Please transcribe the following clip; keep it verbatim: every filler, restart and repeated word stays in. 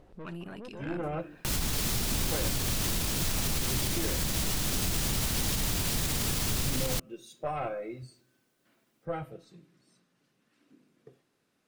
funny like you have. Not. Do not despise prophecies.